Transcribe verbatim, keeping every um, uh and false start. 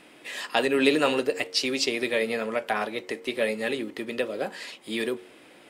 അതിനുള്ളിൽ നമ്മളിത് അച്ചീവ് ചെയ്ത് കഴിഞ്ഞാൽ, നമ്മളെ ടാർഗറ്റ് എത്തിക്കഴിഞ്ഞാൽ യൂട്യൂബിൻ്റെ വക ഈ ഒരു